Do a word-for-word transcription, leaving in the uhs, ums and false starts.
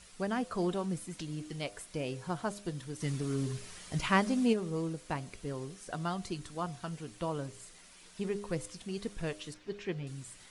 When I called on Missus Lee the next day, her husband was in the room, and handing me a roll of bank bills amounting to one hundred dollars, he requested me to purchase the trimmings